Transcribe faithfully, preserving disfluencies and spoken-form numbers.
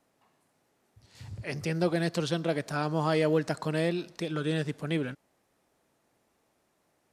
Entiendo que Néstor Senra, que estábamos ahí a vueltas con él, lo tienes disponible, ¿no?